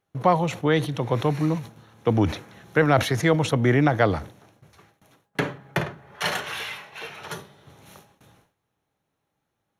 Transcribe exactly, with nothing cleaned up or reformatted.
Ο πάχος που έχει το κοτόπουλο, το μπούτι. Πρέπει να ψηθεί όμως τον πυρήνα καλά.